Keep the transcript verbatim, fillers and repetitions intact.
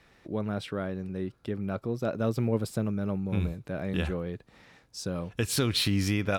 One Last Ride and they give Knuckles. That that was a more of a sentimental moment mm. that I enjoyed. Yeah. So it's so cheesy that